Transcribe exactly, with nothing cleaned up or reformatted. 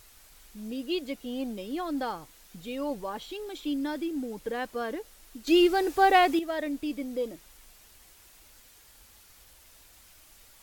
मिगी जकीन नेईं औंदा जे ओह् वाशिंग मशीना दी मोटरै पर जीवन भरै दी वारंटी दिंदे न।